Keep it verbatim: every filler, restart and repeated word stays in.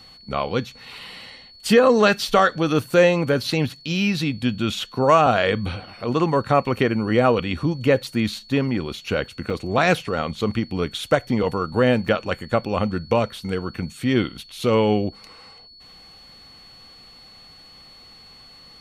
knowledge. Jill, let's start with a thing that seems easy to describe, a little more complicated in reality. Who gets these stimulus checks? Because last round, some people expecting over a grand got like a couple of hundred bucks and they were confused. So